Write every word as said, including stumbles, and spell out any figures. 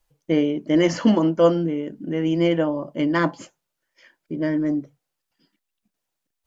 eh, tenés un montón de, de dinero en apps, finalmente.